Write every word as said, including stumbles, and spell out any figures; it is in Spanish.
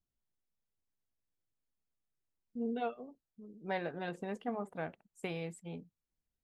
No, me, lo- me los tienes que mostrar. Sí, sí.